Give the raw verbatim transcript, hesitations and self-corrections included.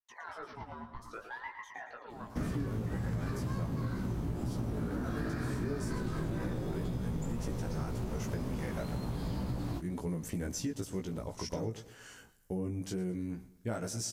Im Grunde genommen finanziert, das wurde da auch gebaut. Und ähm, ja, das ist